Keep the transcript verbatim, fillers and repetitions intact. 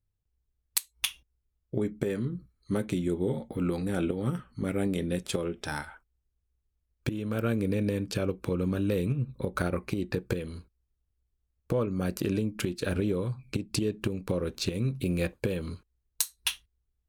Wi pem ma kiyubo olunge alunga ma rangine col tar. Pii ma rangine nen calo polo maleng okato ki ite pem. Pol mac electric aryo gitye tung poto ceng inget pem.